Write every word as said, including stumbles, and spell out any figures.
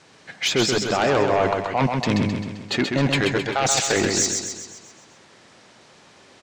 shows a dialog prompting to enter the passphrase.